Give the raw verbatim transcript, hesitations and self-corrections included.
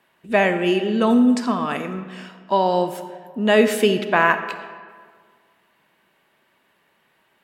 very long time of no feedback,